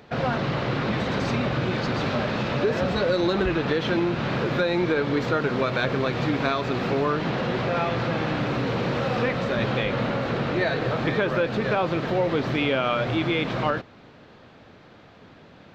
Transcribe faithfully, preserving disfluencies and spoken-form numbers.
This is a limited edition thing that we started, what, back in like two thousand four? two thousand six, I think. Yeah. Okay, because right, the two thousand four yeah. was the uh, E V H Art